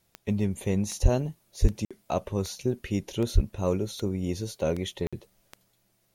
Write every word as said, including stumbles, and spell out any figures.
In den Fenstern sind die Apostel Petrus und Paulus sowie Jesus dargestellt.